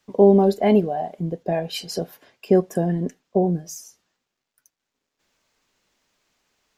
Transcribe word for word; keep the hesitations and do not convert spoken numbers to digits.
almost anywhere in the parishes of Kilturn and Alness.